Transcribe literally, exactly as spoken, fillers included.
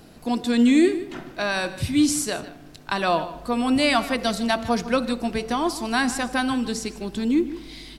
contenu euh, puisse... Alors, comme on est en fait dans une approche bloc de compétences, on a un certain nombre de ces contenus